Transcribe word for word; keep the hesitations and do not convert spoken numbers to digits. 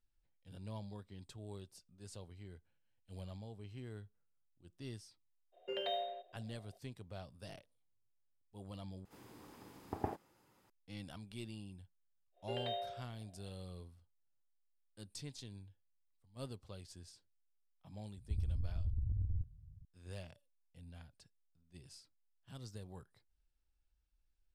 and I know I'm working towards this over here. And when I'm over here with this, I never think about that. But when I'm a, and I'm getting all kinds of attention from other places, I'm only thinking about that and not this. How does that work?